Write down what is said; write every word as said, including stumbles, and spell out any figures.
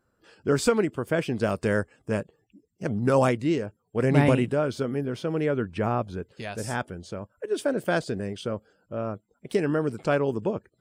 There are so many professions out there that have no idea what anybody right. does. I mean, there's so many other jobs that, yes. that happen. So I just found it fascinating. So uh, I can't remember the title of the book.